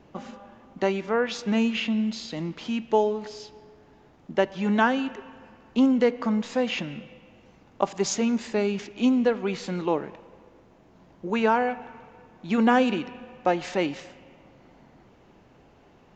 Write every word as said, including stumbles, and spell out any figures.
of diverse nations and peoples that unite in the confession of the same faith in the risen Lord. We are united by faith.